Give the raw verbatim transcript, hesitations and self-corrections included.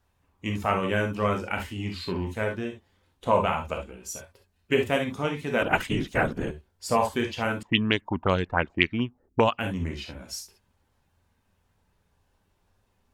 این فرایند را از اخیر شروع کرده تا به اول برسد. بهترین کاری که در اخیر کرده ساخت چند فیلم کوتاه تلفیقی با انیمیشن است.